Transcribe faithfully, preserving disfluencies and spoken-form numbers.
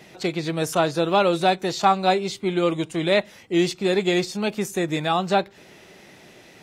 Çekici mesajları var. Özellikle Şangay İşbirliği Örgütü ile ilişkileri geliştirmek istediğini, ancak